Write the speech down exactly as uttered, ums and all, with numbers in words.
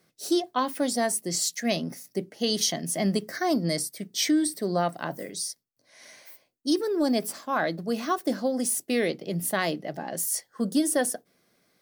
He offers us the strength, the patience, and the kindness to choose to love others. Even when it's hard, we have the Holy Spirit inside of us who gives us